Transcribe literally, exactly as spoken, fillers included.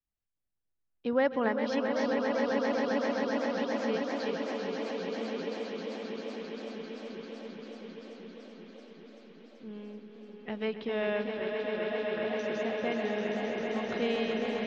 Et ouais, pour la musique aussi. Avec, euh, comment ça s'appelle, euh, l'entrée.